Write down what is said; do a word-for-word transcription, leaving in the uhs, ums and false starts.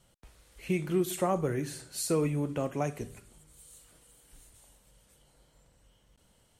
He grew strawberries so you would not like it.